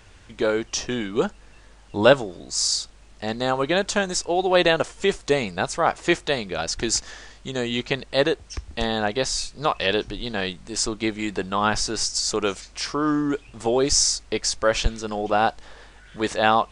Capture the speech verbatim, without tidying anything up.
go to levels. And now we're going to turn this all the way down to fifteen. That's right, fifteen, guys, because you know you can edit, and I guess not edit, but you know this will give you the nicest sort of true voice expressions and all that without